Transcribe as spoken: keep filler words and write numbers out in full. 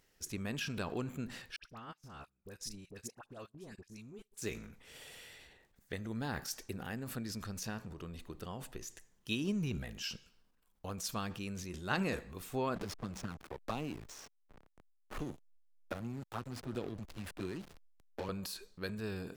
dass die Menschen da unten Spaß haben, dass sie, dass sie applaudieren, dass sie mitsingen. Wenn du merkst, in einem von diesen Konzerten, wo du nicht gut drauf bist, gehen die Menschen, und zwar gehen sie lange, bevor das Konzert vorbei ist, puh, dann atmest du da oben tief durch. Und wenn du